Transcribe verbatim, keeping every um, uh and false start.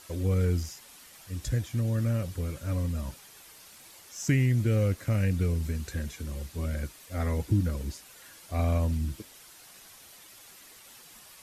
was intentional or not, but I don't know. Seemed uh, kind of intentional, but I don't. Who knows? Um,